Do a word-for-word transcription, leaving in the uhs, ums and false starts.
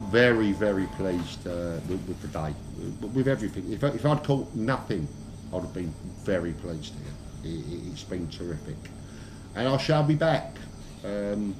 very, very pleased uh, with, with the day, with, with everything. If, if I'd caught nothing, I'd have been very pleased here. It, it's been terrific. And I shall be back. Um,